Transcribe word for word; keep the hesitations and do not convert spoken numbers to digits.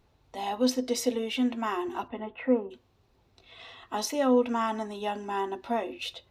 There was the disillusioned man up in a tree. As the old man and the young man approached,